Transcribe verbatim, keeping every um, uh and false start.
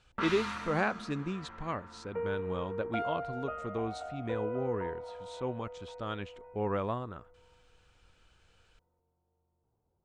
"It is perhaps in these parts," said Manuel, "that we ought to look for those female warriors who so much astonished Orellana."